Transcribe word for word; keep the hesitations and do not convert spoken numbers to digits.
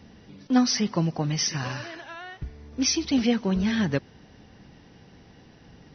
Não sei como começar. Me sinto envergonhada